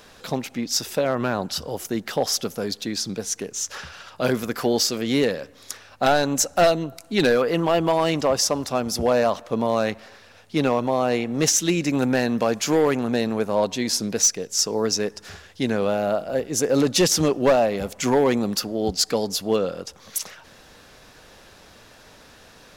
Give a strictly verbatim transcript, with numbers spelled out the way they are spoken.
contributes a fair amount of the cost of those juice and biscuits over the course of a year. And, um, you know, in my mind, I sometimes weigh up, am I, you know, am I misleading the men by drawing them in with our juice and biscuits, or is it, you know, uh, is it a legitimate way of drawing them towards God's word?